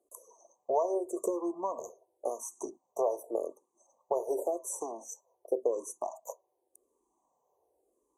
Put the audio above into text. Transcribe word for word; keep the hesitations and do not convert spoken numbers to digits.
"Why are you carrying money?" asked Drive Ned, when he had sent the boys back.